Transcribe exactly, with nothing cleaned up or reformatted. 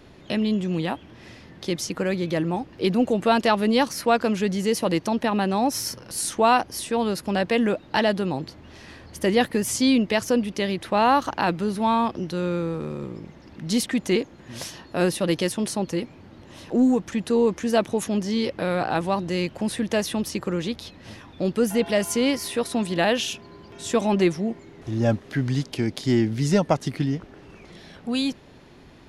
Emeline Dumouya, qui est psychologue également. Et donc on peut intervenir soit, comme je disais, sur des temps de permanence, soit sur ce qu'on appelle le à la demande. C'est-à-dire que si une personne du territoire a besoin de discuter euh, sur des questions de santé, ou plutôt plus approfondies, euh, avoir des consultations psychologiques, on peut se déplacer sur son village, sur rendez-vous. Il y a un public qui est visé en particulier ? Oui.